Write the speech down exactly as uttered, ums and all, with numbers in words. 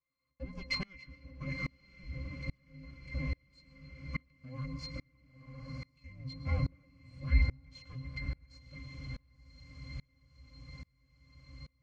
the treasure that we have. Once, King's Ball, great distributors.